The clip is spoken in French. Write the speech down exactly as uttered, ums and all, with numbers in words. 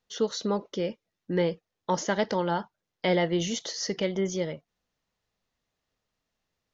ressources manquaient, mais, en s'arrêtant là, elle avait juste ce qu'elle désirait.